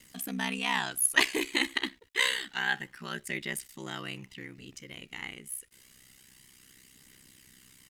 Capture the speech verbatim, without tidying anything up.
of somebody else. uh, the quotes are just flowing through me today, guys.